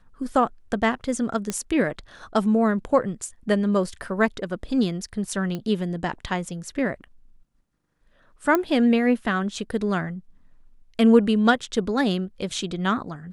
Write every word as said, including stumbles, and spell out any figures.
who thought the baptism of the Spirit of more importance than the most correct of opinions concerning even the baptizing Spirit. From him Mary found she could learn, and would be much to blame if she did not learn.